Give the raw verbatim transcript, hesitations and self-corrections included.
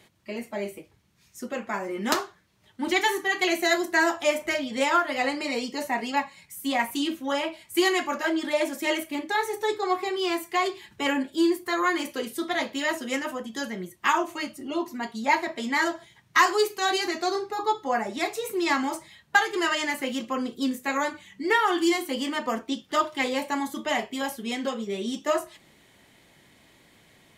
¿Qué les parece? Súper padre, ¿no? Muchachas, espero que les haya gustado este video. Regálenme deditos arriba si así fue. Síganme por todas mis redes sociales, que entonces estoy como Gemi Sky, pero en Instagram estoy súper activa subiendo fotitos de mis outfits, looks, maquillaje, peinado. Hago historias de todo un poco, por allá chismeamos, para que me vayan a seguir por mi Instagram. No olviden seguirme por TikTok, que allá estamos súper activas subiendo videitos.